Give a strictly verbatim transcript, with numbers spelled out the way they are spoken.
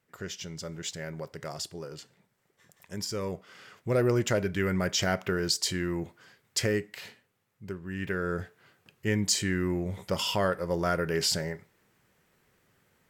Christians understand what the gospel is. And so what I really tried to do in my chapter is to take the reader into the heart of a Latter-day Saint.